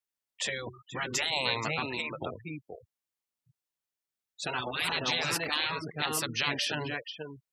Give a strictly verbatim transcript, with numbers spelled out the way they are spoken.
to, to redeem, redeem a, people. a people. So now why did Jesus come in subjection